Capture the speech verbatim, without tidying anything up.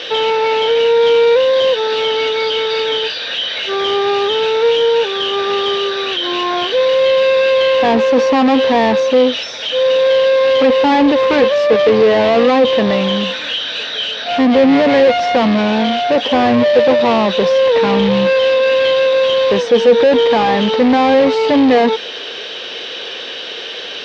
As the summer passes, we find the fruits of the year are ripening, and in the late summer the time for the harvest comes. This is a good time to nourish and nurture